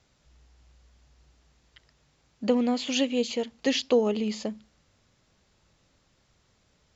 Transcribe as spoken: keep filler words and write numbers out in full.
да у нас уже вечер ты что алиса